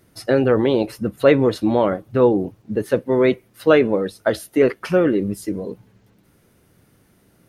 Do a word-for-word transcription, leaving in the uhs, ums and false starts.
Undermix the flavors more, though the separate flavors are still clearly visible.